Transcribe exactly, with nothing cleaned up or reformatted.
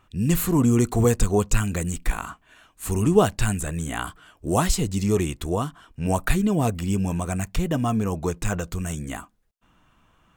Nĩ bũrũri ũrĩkũ wetagwo Tanganyika? Bũrũri wa Tanzania wacenjirio rĩtwa mwaka-inĩ wa ngiri ĩmwe magana kenda ma mĩrongo ĩtandatũ na inya.